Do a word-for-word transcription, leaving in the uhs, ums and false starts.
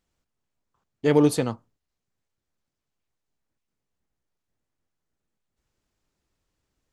Evolucionó.